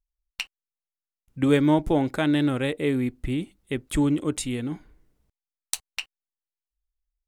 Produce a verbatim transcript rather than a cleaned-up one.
Dwe mopong' ka nenore e wi pi e chuny otieno.